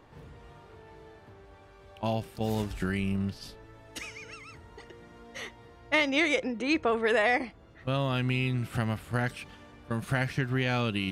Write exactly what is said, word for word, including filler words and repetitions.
All full of dreams. And you're getting deep over there. Well, I mean, from a fract from fractured reality